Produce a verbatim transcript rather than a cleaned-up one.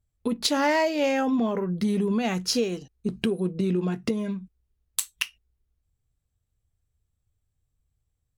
Ucaya aye omoto odilo me acel ituko odilo matin.